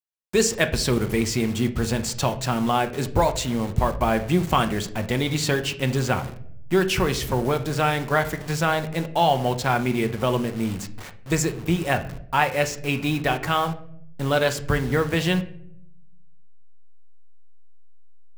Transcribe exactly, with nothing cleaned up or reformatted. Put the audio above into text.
This episode of A C M G Presents Talk Time Live is brought to you in part by Viewfinder's Identity Search and Design, your choice for web design, graphic design, and all multimedia development needs. Visit V F I S A D dot com and let us bring your vision